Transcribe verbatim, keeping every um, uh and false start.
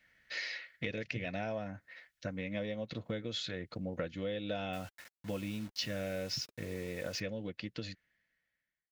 era el que ganaba. También habían otros juegos eh, como Rayuela, Bolinchas, eh, hacíamos huequitos y